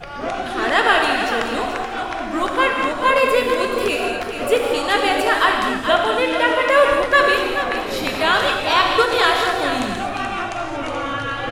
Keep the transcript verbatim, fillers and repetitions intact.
ভাড়া বাড়ির জন্য ব্রোকার ব্রোকারেজের মধ্যে যে কেনা বেচা আর বিজ্ঞাপনের টাকাটাও ঢোকাবে সেটা আমি একদমই আশা করিনি।